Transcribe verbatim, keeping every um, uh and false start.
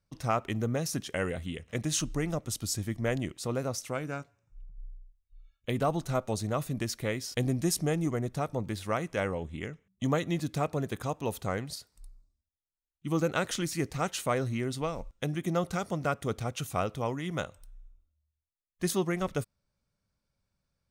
tap in the message area here, and this should bring up a specific menu. So let us try that. A double tap was enough in this case, and in this menu, when you tap on this right arrow here, you might need to tap on it a couple of times. You will then actually see a attach file here as well, and we can now tap on that to attach a file to our email. This will bring up the